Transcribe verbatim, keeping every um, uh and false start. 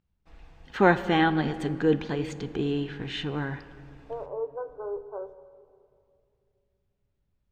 For a family, it's a good place to be, for sure.